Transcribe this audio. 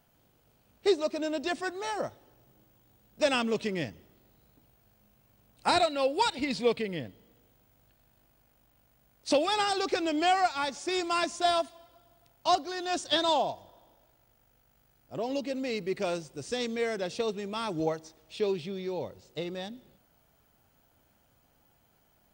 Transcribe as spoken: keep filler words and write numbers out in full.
He's looking in a different mirror than I'm looking in. I don't know what he's looking in. So when I look in the mirror, I see myself, ugliness and all. I don't look at me, because the same mirror that shows me my warts shows you yours. Amen?